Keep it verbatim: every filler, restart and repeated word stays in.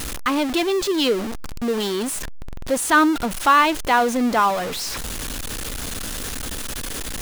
I have given to you, Louise, the sum of five thousand dollars.